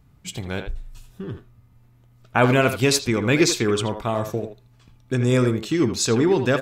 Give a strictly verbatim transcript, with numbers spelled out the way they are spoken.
Interesting that... Hmm. I would not have guessed the Omega Sphere was more powerful than the alien cube, so we will definitely